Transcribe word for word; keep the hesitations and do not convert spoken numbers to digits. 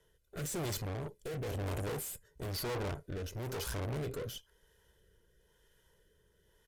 Asimismo, Eber Nárdez, en su obra Los mitos germánicos,